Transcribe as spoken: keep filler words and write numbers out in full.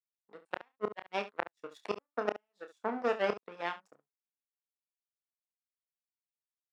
De wraakmoedernek was so skilgewêze sonder recreanten.